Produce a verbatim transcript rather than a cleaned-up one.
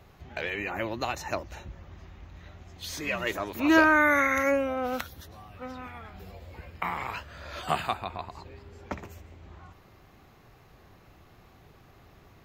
Maybe I will not help. See you later, Mufasa. No! Ah. Ha ha ha ha.